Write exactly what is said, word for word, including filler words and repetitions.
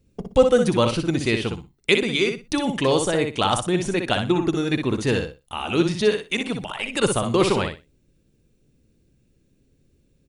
മുപ്പത്തഞ്ച് വർഷത്തിന് ശേഷം എന്റെ ഏറ്റവും ക്ലോസ് ആയ ക്ലാസ്മേറ്റ്സിനെ കണ്ടുമുട്ടുന്നതിനെ കുറിച്ച് ആലോചിച്ച് എനിക്ക് ഭയങ്കര സന്തോഷമായി.